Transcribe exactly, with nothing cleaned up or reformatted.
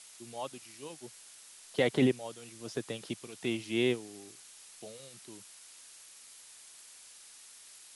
do modo de jogo, que é aquele modo onde você tem que proteger o ponto.